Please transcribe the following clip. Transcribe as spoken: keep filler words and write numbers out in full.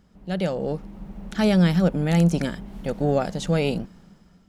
แล้วเดี๋ยวถ้ายังไงถ้าเกิดมันไม่ได้จริงๆอ่ะเดี๋ยวกูอ่ะจะช่วยเอง